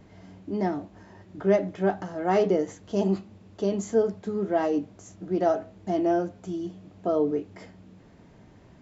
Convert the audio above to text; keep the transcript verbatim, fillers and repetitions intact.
Now, Grab uh, riders can cancel two rides without penalty per week.